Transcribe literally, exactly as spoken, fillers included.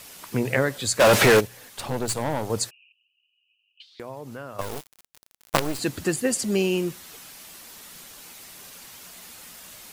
I mean, Eric just got up here and told us all what's we all know. Are we, does this mean